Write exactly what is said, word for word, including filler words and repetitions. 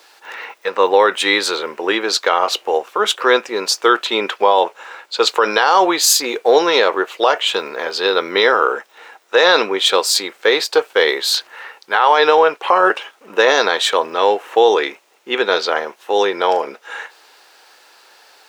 in the Lord Jesus and believe his gospel. First Corinthians thirteen twelve says, "For now we see only a reflection as in a mirror. Then we shall see face to face. Now I know in part, then I shall know fully, even as I am fully known."